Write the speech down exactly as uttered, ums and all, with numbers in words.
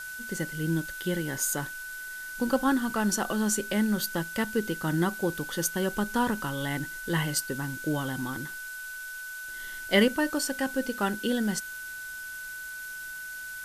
Uutiset linnut kirjassa, kuinka vanha kansa osasi ennustaa käpytikan nakutuksesta jopa tarkalleen lähestyvän kuoleman. Eri paikoissa käpytikan ilmestyi